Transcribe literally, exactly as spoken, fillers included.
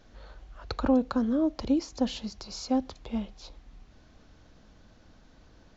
открой канал триста шестьдесят пять